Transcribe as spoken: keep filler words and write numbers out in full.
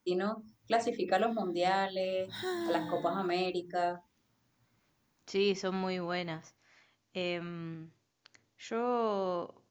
argentino clasifica a los mundiales, a las Copas América. Sí, son muy buenas. Em, yo